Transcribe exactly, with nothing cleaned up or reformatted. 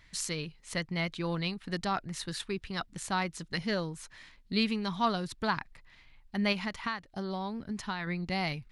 "See," said Ned, yawning, for the darkness was sweeping up the sides of the hills, leaving the hollows black, and they had had a long and tiring day.